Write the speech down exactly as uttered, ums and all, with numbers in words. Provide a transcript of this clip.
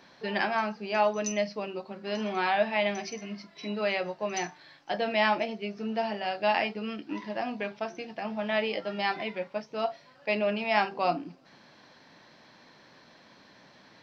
ꯑꯗꯨꯅ ꯑꯉꯥꯡꯁꯨ ꯌꯥꯎꯕꯅꯤꯅ ꯁꯣꯟꯕ ꯈꯣꯠꯄꯗ ꯅꯨꯡꯉꯥꯏꯔꯣꯏ ꯍꯥꯏꯅ ꯉꯁꯤ ꯑꯗꯨꯝ ꯊꯤꯟꯗꯣꯛꯑꯦꯕꯀꯣ ꯃꯌꯥꯝ ꯑꯗꯣ ꯃꯌꯥꯝ ꯑꯩ ꯍꯧꯖꯤꯛ ꯌꯨꯝꯗ ꯍꯜꯂꯛꯑꯒ ꯑꯩ ꯑꯗꯨꯝ ꯈꯤꯇꯪ ꯕ꯭ꯔꯦꯛꯐꯥꯁꯀꯤ ꯈꯤꯇꯪ ꯍꯣꯠꯅꯔꯤ ꯑꯗꯣ ꯃꯌꯥꯝ ꯑꯩ ꯕ꯭ꯔꯦꯛꯐꯥꯁꯇꯣ ꯀꯩꯅꯣꯅꯤ ꯃꯌꯥꯝ ꯀꯣ